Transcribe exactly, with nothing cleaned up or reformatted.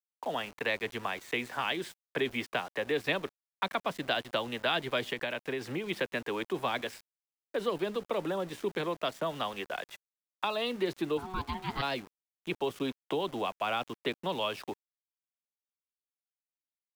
Com a entrega de mais seis raios, prevista até dezembro, a capacidade da unidade vai chegar a três mil e setenta e oito vagas, resolvendo o problema de superlotação na unidade. Além deste novo raio, que possui todo o aparato tecnológico